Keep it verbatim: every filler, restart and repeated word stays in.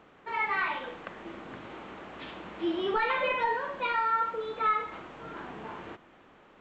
Do you want to